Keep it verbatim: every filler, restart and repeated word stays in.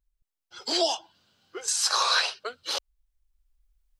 うわすごい。